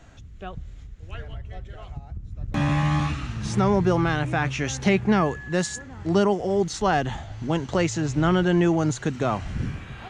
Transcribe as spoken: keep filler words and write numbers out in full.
belt. The white one can't get off. Snowmobile manufacturers, take note. This little old sled went places none of the new ones could go.